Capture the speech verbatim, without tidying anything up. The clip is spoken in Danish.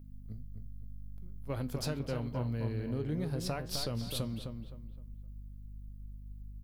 hvor han fortalte om, om øh, noget Lynge havde sagt, som, som, som